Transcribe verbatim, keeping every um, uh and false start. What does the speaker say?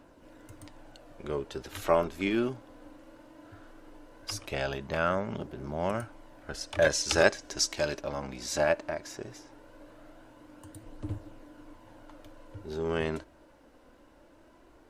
Go to the front view, scale it down a little bit more, press S Z to scale it along the Z axis, zoom in,